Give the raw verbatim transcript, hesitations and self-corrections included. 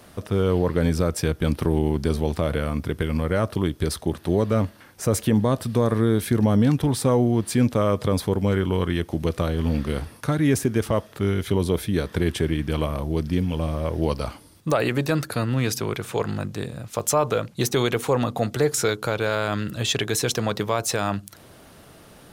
Organizația pentru Dezvoltarea Antreprenoriatului, pe scurt O D A. S-a schimbat doar firmamentul sau ținta transformărilor e cu bătaie lungă? Care este, de fapt, filozofia trecerii de la O D I M la O D A? Da, evident că nu este o reformă de fațadă, este o reformă complexă care își regăsește motivația